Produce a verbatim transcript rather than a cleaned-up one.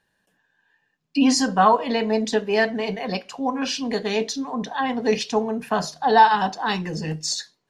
Diese Bauelemente werden in elektronischen Geräten und Einrichtungen fast aller Art eingesetzt.